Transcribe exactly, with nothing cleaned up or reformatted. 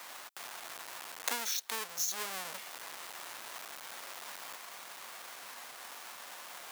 Ты что делаешь?